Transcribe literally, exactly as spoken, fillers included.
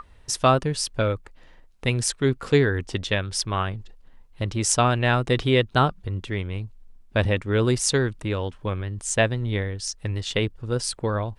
His father spoke. Things grew clearer to Jem's mind, and he saw now that he had not been dreaming, but had really served the old woman seven years in the shape of a squirrel.